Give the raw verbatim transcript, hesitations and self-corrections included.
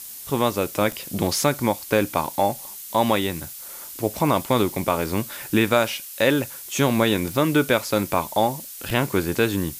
quatre-vingts attaques, dont cinq mortelles par an, en moyenne. Pour prendre un point de comparaison, les vaches, elles, tuent en moyenne vingt-deux personnes par an, rien qu'aux États-Unis.